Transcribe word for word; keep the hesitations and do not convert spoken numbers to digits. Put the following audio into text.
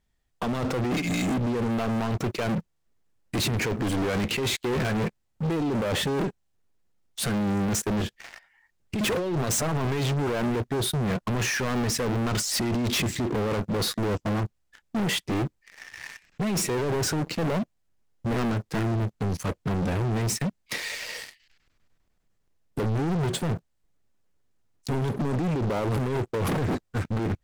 Ama tabii bir yanından mantıken için çok üzülüyor. Yani keşke hani belli başlı sen nasıl denir, hiç olmasa ama mecburen yapıyorsun ya. Ama şu an mesela bunlar seri çiftlik olarak basılıyor falan. Hoş değil. Neyse ve Russell Keller Muhammed'den unuttum Fatma'dan neyse. Ya buyurun lütfen. Unutma değil de bağlamayı falan.